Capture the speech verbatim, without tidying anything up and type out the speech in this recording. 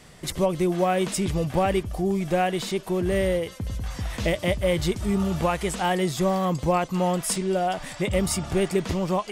J'porte des white, je m'en bats les couilles dans les chocolats. Eh eh eh, j'ai eu mon bac, à l'aise, j'ai un battement de cils là. Les M C pètent les plongeons.